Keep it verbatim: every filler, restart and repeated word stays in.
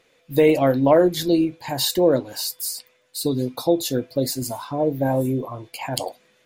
They are largely pastoralists, so their culture places a high value on cattle.